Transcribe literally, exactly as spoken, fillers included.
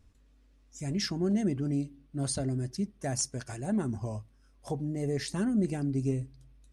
یعنی شما نمیدونی ناسلامتی دست به قلمم ها. خب نوشتن رو میگم دیگه.